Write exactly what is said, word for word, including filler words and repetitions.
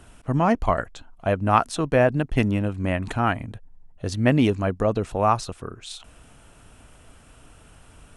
For my part, I have not so bad an opinion of mankind as many of my brother philosophers.